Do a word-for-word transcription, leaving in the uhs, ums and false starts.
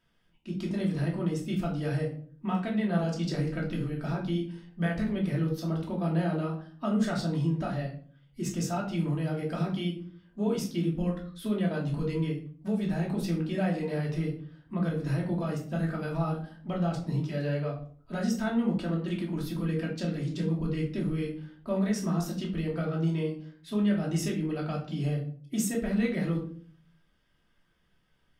कि कितने विधायकों ने इस्तीफा दिया है। माकन ने नाराजगी जाहिर करते हुए कहा कि बैठक में गहलोत समर्थकों का न आना अनुशासनहीनता है। इसके साथ ही उन्होंने आगे कहा कि वो इसकी रिपोर्ट सोनिया गांधी को देंगे। वो विधायकों से उनकी राय लेने आए थे, मगर विधायकों का इस तरह का व्यवहार बर्दाश्त नहीं किया जाएगा। राजस्थान में मुख्यमंत्री की कुर्सी को लेकर चल रही जंग को देखते हुए कांग्रेस महासचिव प्रियंका गांधी ने सोनिया गांधी से भी मुलाकात की है। इससे पहले गहलोत